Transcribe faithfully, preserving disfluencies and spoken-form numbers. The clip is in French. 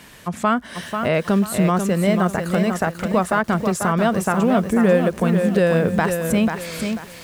enfant. Euh, comme tu euh, mentionnais comme tu dans ta chronique, ça a tout quoi faire quand il s'emmerde. Et ça rejoint un peu le, le point de vue de Bastien.